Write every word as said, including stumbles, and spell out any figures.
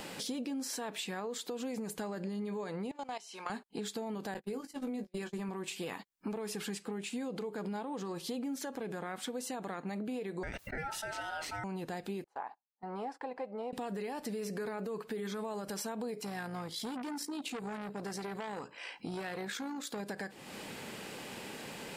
Хиггинс сообщал, что жизнь стала для него невыносима и что он утопился в Медвежьем ручье. Бросившись к ручью, друг обнаружил Хиггинса, пробиравшегося обратно к берегу. Не топиться. Несколько дней подряд весь городок переживал это событие, но Хиггинс ничего не подозревал. Я решил, что это как...